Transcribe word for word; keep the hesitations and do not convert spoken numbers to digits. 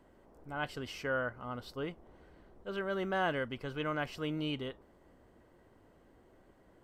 Not actually sure, honestly. Doesn't really matter because we don't actually need it.